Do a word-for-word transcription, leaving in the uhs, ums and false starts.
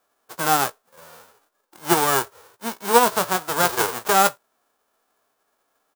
It's not your... You also have the rest of your job.